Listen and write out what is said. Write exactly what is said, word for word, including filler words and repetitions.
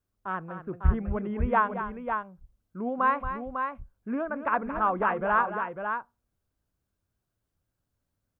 อ่านหนังสือพิมพ์วันนี้หรือยังรู้ไหมรู้ไหมเรื่องนั้นกลายเป็นข่าวใหญ่ไปแล้วใหญ่ไปแล้ว